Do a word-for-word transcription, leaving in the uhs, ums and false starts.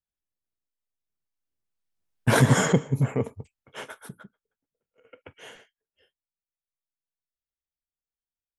なるほど。